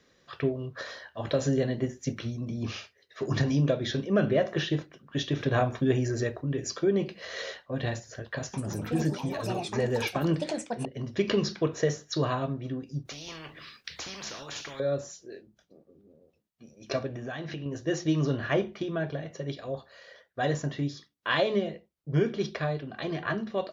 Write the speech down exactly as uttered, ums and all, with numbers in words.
Achtung, auch das ist ja eine Disziplin, die für Unternehmen, glaube ich, schon immer einen Wert gestiftet, gestiftet haben. Früher hieß es ja, Kunde ist König. Heute heißt es halt Customer Centricity. Also sehr, sehr spannend, einen Entwicklungsprozess zu haben, wie du Ideen, Teams aussteuerst. Ich glaube, Design Thinking ist deswegen so ein Hype-Thema gleichzeitig auch, weil es natürlich eine Möglichkeit und eine Antwort